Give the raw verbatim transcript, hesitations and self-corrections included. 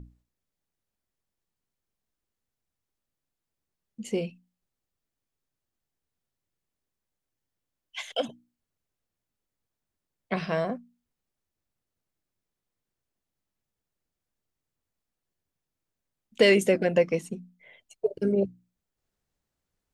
Sí. Ajá. Te diste cuenta que sí. Sí, yo también.